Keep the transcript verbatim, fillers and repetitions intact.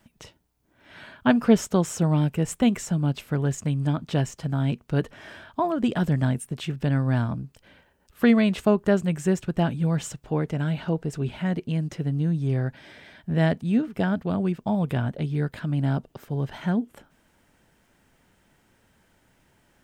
I'm Crystal Sarakas. Thanks so much for listening, not just tonight, but all of the other nights that you've been around. Free Range Folk doesn't exist without your support, and I hope as we head into the new year that you've got, well, we've all got a year coming up full of health,